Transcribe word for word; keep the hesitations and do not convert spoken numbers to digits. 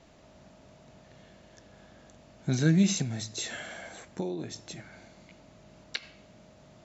зависимость в полости